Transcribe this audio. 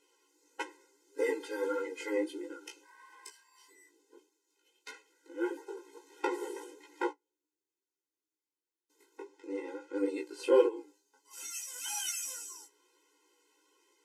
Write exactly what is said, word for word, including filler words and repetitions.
And turn on your transmitter. Yeah, let me get the throttle.